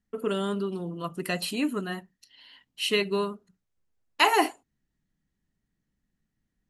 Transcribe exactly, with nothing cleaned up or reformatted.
procurando no, no aplicativo, né? Chegou. É,